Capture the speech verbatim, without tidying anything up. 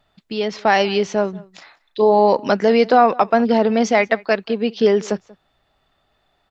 P S five ये सब। तो मतलब ये तो अ- अपन घर में सेटअप करके भी खेल सकते।